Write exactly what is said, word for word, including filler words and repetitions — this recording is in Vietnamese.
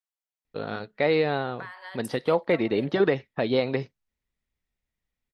Ờ, cái ờ, ba lên mình sẽ sẽ chốt cái địa điểm trước đi, thời gian đi.